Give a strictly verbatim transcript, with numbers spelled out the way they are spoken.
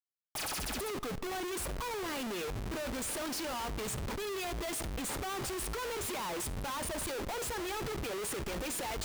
Locutores online, produção de office, vinhetas, spots comerciais. Faça seu orçamento pelo setenta e sete,